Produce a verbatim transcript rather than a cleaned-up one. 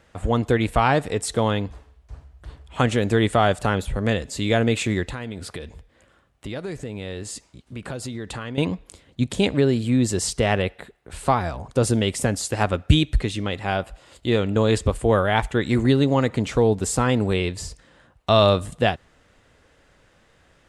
one thirty-five, it's going one hundred thirty-five times per minute. So you got to make sure your timing's good. The other thing is, because of your timing, you can't really use a static file. It doesn't make sense to have a beep because you might have, you know, noise before or after it. You really want to control the sine waves of that.